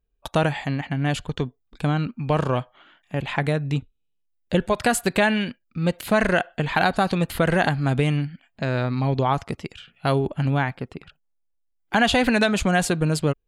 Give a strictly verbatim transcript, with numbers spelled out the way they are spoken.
اقترح ان احنا نناقش كتب كمان بره الحاجات دي. البودكاست كان متفرق، الحلقة بتاعته متفرقة ما بين موضوعات كتير او انواع كتير. انا شايف ان ده مش مناسب بالنسبة